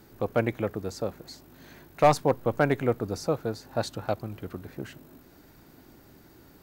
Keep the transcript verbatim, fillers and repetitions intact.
perpendicular to the surface. Transport perpendicular to the surface has to happen due to diffusion.